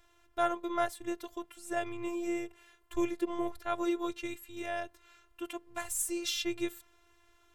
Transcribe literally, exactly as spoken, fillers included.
برام به مسئولیت خود تو زمینه تولید محتوای با کیفیت دو تا بسته شگفت